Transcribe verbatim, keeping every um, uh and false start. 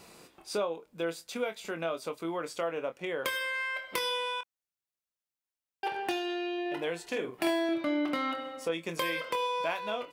So there's two extra notes. So if we were to start it up here, and there's two. So you can see that note